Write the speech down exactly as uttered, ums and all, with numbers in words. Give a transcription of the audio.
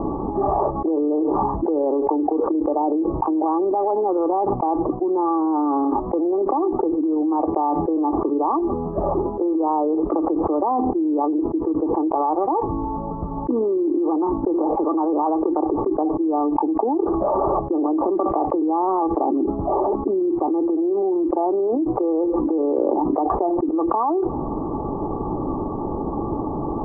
del, del concurs literari. Enguany la guanyadora ha estat una tenienta que es diu Marta Pena Sobirà. Ella és professora aquí a l'Institut de Santa Bàrbara i, i bueno, és la segona vegada que participa aquí al concurs i enguany s'ha emportat ella el premi. I també tenim un premi que és d'accés local